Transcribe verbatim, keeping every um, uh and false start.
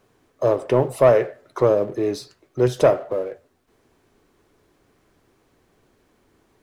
of Don't Fight Club is Let's Talk About It.